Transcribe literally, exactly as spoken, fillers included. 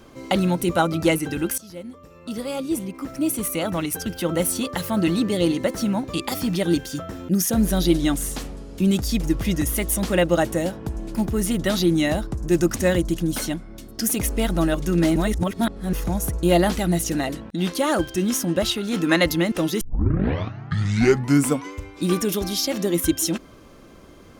Alimenté par du gaz et de l'oxygène, il réalise les coupes nécessaires dans les structures d'acier afin de libérer les bâtiments et affaiblir les pieds. Nous sommes Ingeliance, une équipe de plus de sept cents collaborateurs, composée d'ingénieurs, de docteurs et techniciens, tous experts dans leur domaine en France et à l'international. Lucas a obtenu son bachelier de management en gestion il y a deux ans. Il est aujourd'hui chef de réception